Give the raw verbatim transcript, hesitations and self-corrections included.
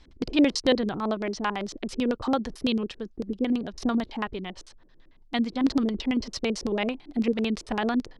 The tears stood in Oliver's eyes as he recalled the scene which was the beginning of so much happiness, and the gentleman turned his face away and remained silent,